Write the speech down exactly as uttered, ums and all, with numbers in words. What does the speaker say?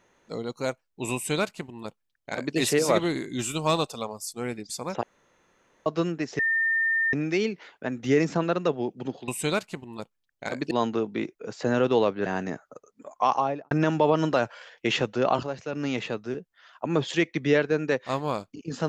Öyle o kadar uzun süreler ki bunlar. Yani Ha, bir de şey eskisi gibi var. yüzünü falan hatırlamazsın öyle diyeyim sana. Sa- Adın de, senin değil, yani diğer insanların da bu bunu Uzun süreler ki bunlar. Yani bir de kullandığı bir senaryo da olabilir yani. A- aile, annem babanın da yaşadığı, arkadaşlarının yaşadığı, ama sürekli bir yerden de ama insan